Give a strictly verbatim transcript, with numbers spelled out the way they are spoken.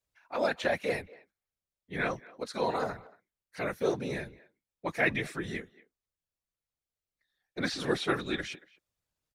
I want to check in. You know, what's going on? Kind of fill me in. What can I do for you? And this is where servant leadership